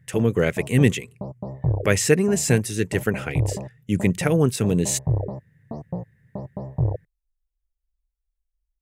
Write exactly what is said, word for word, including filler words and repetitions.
tomographic imaging. By setting the sensors at different heights, you can tell when someone is